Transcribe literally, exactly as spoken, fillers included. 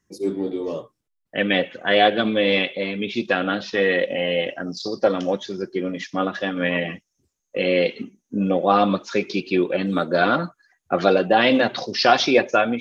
זהות מדומה. אמת, היה גם uh, מישהי טענה שאנסו אותה למרות שזה כאילו נשמע לכם uh, uh, נורא מצחיק כי כאילו אין מגע, אבל עדיין התחושה שהיא יצאה